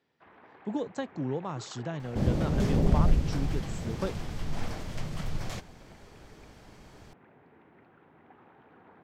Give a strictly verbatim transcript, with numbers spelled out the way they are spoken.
不过在古罗马时代呢，人们还没有发明出一个词汇。